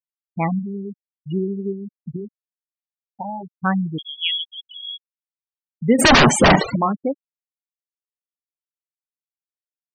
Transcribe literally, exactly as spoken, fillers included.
candles, jewelry, gifts, all kinds of business market.